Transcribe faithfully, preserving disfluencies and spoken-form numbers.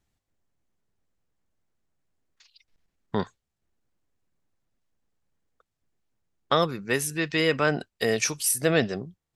Hı. Abi Bez Bebe'ye ben e, çok izlemedim.